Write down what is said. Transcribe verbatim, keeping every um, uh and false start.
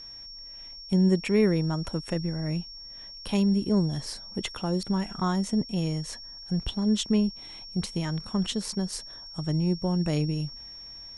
In the dreary month of February came the illness which closed my eyes and ears and plunged me into the unconsciousness of a newborn baby.